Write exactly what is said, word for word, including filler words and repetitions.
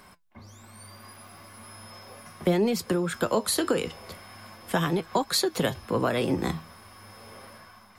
Bennys bror ska också gå ut, för han är också trött på att vara inne.